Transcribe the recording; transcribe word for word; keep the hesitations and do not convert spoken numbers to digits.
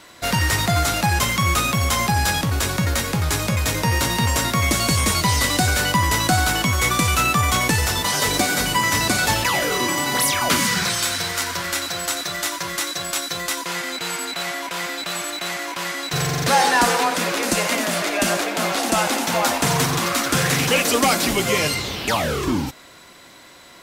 Ready to rock you again. One, two.